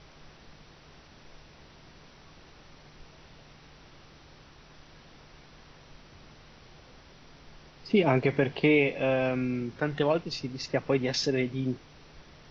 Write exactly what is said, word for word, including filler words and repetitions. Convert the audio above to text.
Sì, anche perché ehm, tante volte si rischia poi di essere di